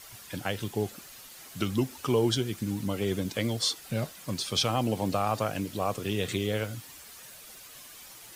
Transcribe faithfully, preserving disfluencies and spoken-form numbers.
En eigenlijk ook de loop closen, ik noem het maar even in het Engels. Ja. Want het verzamelen van data en het laten reageren.